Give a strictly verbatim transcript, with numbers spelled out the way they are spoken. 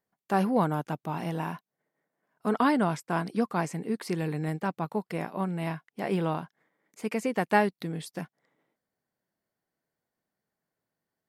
tai huonoa tapaa elää. On ainoastaan jokaisen yksilöllinen tapa kokea onnea ja iloa sekä sitä täyttymystä,